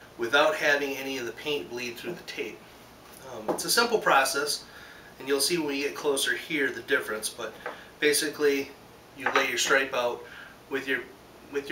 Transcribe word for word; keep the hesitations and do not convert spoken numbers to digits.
without having any of the paint bleed through the tape. Um, it's a simple process, and you'll see when we get closer here the difference, but basically you lay your stripe out with your